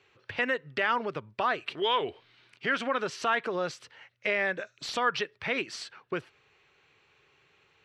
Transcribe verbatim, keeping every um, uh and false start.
pin it down with a bike. Whoa. Here's one of the cyclists and Sergeant Pace with